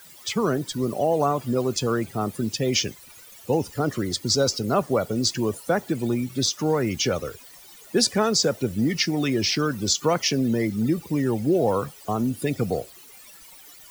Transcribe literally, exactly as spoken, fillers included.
deterrent to an all-out military confrontation. Both countries possessed enough weapons to effectively destroy each other. This concept of mutually assured destruction made nuclear war unthinkable.